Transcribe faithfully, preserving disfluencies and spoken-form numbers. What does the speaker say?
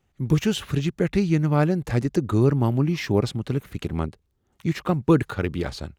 بہٕ چھس فرٛجہِ پیٹھٕ ینہٕ والین تھدِ تہٕ غیر معمولی شورس متعلق فکر مند ، یہ چھ کانٛہہ بٔڑ خرٲبی آسان۔